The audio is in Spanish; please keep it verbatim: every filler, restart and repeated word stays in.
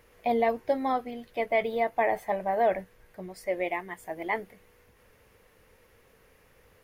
El automóvil quedaría para Salvador, como se verá más adelante.